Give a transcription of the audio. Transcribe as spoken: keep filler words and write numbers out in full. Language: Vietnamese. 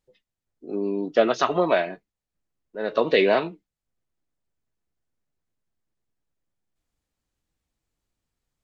ừ, cho nó sống á mà, nên là tốn tiền lắm.